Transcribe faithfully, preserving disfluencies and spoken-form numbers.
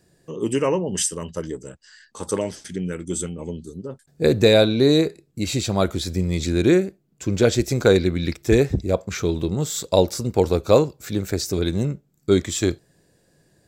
ödül alamamıştır Antalya'da. Katılan filmler göz önüne alındığında. Evet, değerli Yeşilçam Arkeosu dinleyicileri, Tuncel Çetinkaya ile birlikte yapmış olduğumuz Altın Portakal Film Festivali'nin öyküsü.